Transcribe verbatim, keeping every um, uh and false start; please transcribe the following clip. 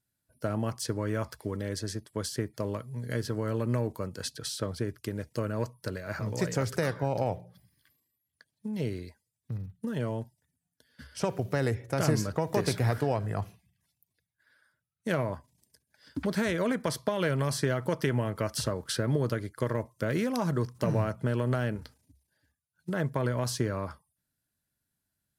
tämä matsi voi jatkuu, niin ei se sit voi siitä olla, ei se voi olla no contest, jos se on siitäkin, että toinen ottelija ei halua Sitten se olisi T K O. Niin, hmm. no joo. Sopupeli, tai Tämmöttis. siis kotikehätuomio. Joo. Mutta hei, olipas paljon asiaa kotimaan katsaukseen, muutakin kuin roppea. Ilahduttavaa, mm. että meillä on näin, näin paljon asiaa